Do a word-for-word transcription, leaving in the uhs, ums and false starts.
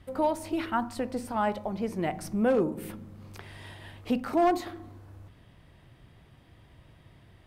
Of course, he had to decide on his next move. He could